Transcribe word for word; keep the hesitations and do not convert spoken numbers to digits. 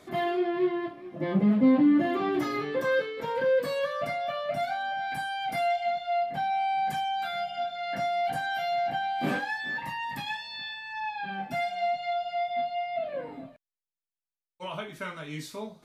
Well, I hope you found that useful.